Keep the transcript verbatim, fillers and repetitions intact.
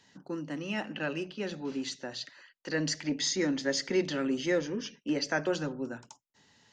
Contenia relíquies budistes, transcripcions d'escrits religiosos i estàtues de Buda.